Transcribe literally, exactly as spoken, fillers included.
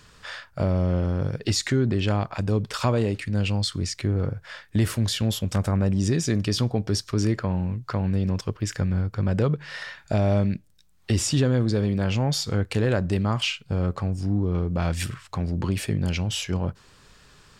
Euh, est-ce que déjà Adobe travaille avec une agence ou est-ce que euh, les fonctions sont internalisées? C'est une question qu'on peut se poser quand, quand on est une entreprise comme, comme Adobe. Euh, et si jamais vous avez une agence, euh, quelle est la démarche euh, quand, vous, euh, bah, quand vous briefez une agence sur